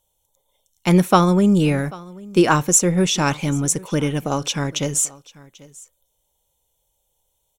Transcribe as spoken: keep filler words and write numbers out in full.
And the following year, the officer who shot him was acquitted of all charges.